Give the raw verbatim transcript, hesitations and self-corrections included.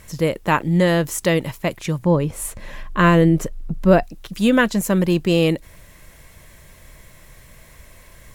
it that nerves don't affect your voice. And but if you imagine somebody being